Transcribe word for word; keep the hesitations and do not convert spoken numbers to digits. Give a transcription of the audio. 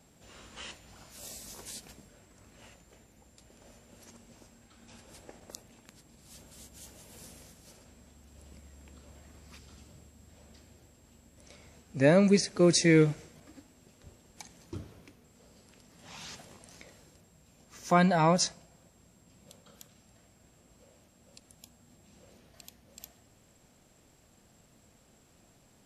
Then we go to find out